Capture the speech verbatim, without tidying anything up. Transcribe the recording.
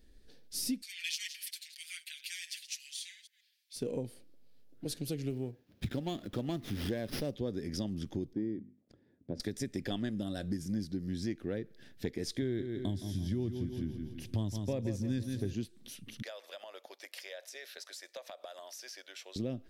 Si quand les gens ils peuvent te comparer à quelqu'un et dire que tu ressens, c'est off. Moi, c'est comme ça que je le vois. Puis comment, comment tu gères ça, toi, exemple du côté... Parce que tu sais, t'es quand même dans la business de musique, right? Fait que est-ce que en, en studio, tu, tu, tu, tu penses pas à business, business, tu fais juste, tu, tu gardes vraiment le côté créatif? Est-ce que c'est tough à balancer ces deux choses-là?